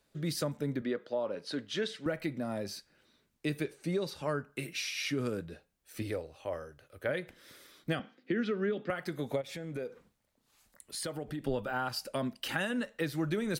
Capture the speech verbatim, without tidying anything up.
be something to be applauded. So just recognize if it feels hard, it should feel hard, okay? Now, here's a real practical question that several people have asked. Um, can, as we're doing this